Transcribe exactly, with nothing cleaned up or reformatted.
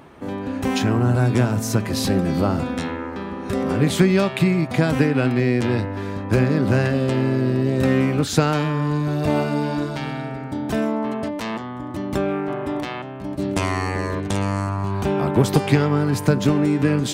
C'è una ragazza che se ne va, ma nei suoi occhi cade la neve e lei lo sa. Agosto chiama le stagioni del